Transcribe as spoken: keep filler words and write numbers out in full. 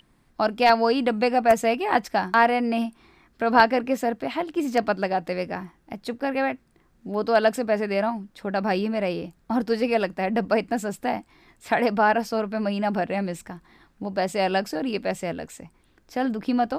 और क्या वही डब्बे का पैसा है क्या आज का? आर्यन ने प्रभाकर के सर पे हल्की सी चपत लगाते हुए कहा। चुप करके बैठ, वो तो अलग से पैसे दे रहा हूँ, छोटा भाई है मेरा ये। और तुझे क्या लगता है डब्बा इतना सस्ता है? साढ़े बारह सौ रुपये महीना भर रहे हैं हम इसका, वो पैसे अलग से और ये पैसे अलग से। चल दुखी मत हो,